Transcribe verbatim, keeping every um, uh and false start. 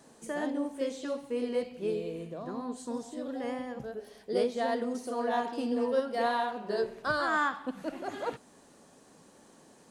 Ça nous fait chauffer les pieds, dansons sur l'herbe. Les jaloux sont là qui nous regardent. Ah